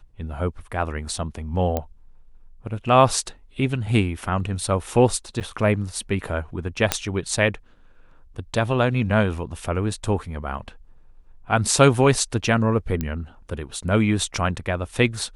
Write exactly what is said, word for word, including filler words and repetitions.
in the hope of gathering something more. But at last even he found himself forced to disclaim the speaker with a gesture which said, "The devil only knows what the fellow is talking about," and so voiced the general opinion that it was no use trying to gather figs